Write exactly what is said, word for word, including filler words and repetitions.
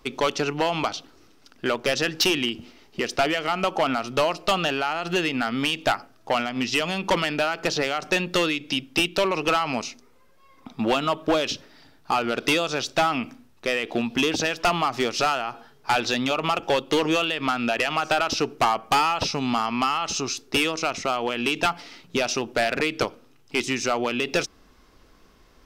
y coches bombas, lo que es el Chile, y está viajando con las dos toneladas de dinamita, con la misión encomendada que se gasten todititito los gramos. Bueno pues, advertidos están que de cumplirse esta mafiosada, al señor Marco Turbio le mandaría matar a su papá, a su mamá, a sus tíos, a su abuelita y a su perrito. Y si su abuelita